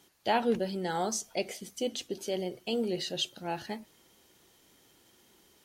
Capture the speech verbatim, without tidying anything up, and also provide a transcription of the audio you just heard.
Darüber hinaus existiert speziell in englischer Sprache